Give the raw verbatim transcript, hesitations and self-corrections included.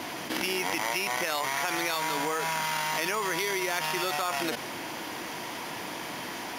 see the detail coming out in the work. And over here you actually look off in the